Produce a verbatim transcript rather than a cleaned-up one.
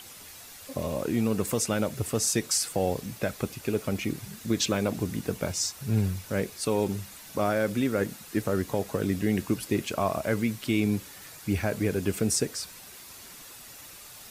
uh, you know, the first lineup, the first six for that particular country, which lineup would be the best, mm. right? So, but I believe, right, if I recall correctly, during the group stage, uh, every game we had, we had a different six.